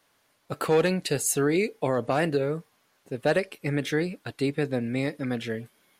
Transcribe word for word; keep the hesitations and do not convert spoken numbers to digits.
According to Sri Aurobindo, the Vedic imagery are deeper than mere imagery.